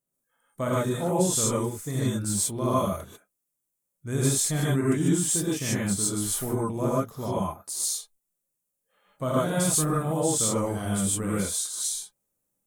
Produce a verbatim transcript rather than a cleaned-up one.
but it also thins blood. This can reduce the chances for blood clots. But aspirin also has risks.